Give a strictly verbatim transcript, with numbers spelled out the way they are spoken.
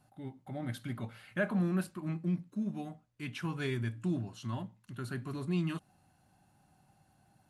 cu- ¿Cómo me explico? Era como un, esp- un- un cubo hecho de, de tubos, ¿no? Entonces ahí pues los niños